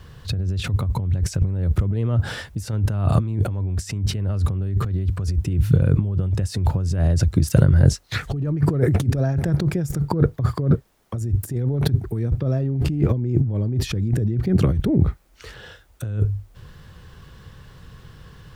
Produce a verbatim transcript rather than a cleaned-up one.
Ez egy sokkal komplexebb, még nagyobb probléma, viszont a, a mi a magunk szintjén azt gondoljuk, hogy egy pozitív módon teszünk hozzá ez a küzdelemhez. Hogy amikor kitaláltátok ezt, akkor, akkor az egy cél volt, hogy olyat találjunk ki, ami valamit segít egyébként rajtunk? Ö,